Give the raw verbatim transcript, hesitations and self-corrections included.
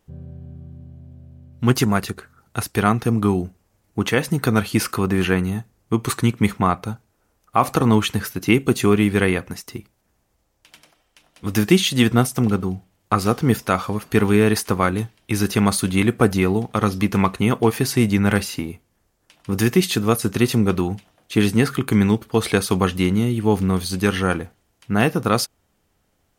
Математик, аспирант эм гэ у, участник анархистского движения, выпускник Мехмата, автор научных статей по теории вероятностей. В две тысячи девятнадцатом году Азата Мифтахова впервые арестовали и затем осудили по делу о разбитом окне офиса «Единой России». В две тысячи двадцать третьем году, через несколько минут после освобождения, его вновь задержали. На этот раз